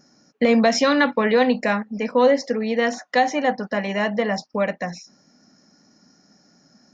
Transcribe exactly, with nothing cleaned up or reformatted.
La invasión napoleónica dejó destruidas casi la totalidad de las puertas.